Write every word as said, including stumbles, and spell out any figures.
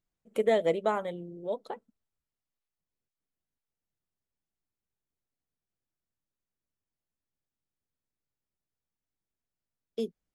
كده غريبة عن الواقع. ايه